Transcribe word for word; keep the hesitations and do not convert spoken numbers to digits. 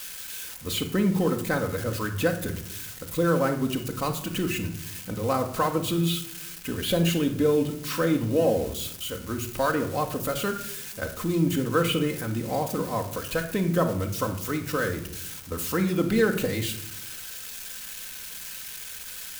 The Supreme Court of Canada has rejected the clear language of the Constitution and allowed provinces to essentially build trade walls, said Bruce Pardy, a law professor at Queen's University and the author of Protecting Government from Free Trade, the Free the Beer case.